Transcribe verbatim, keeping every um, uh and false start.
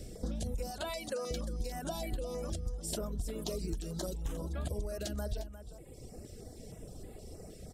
Girl, I know, girl, I know something that you do not know. Whether or not